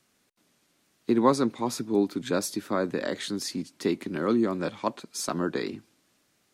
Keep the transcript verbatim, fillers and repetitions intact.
It was impossible to justify the actions he'd taken earlier on that hot, summer day.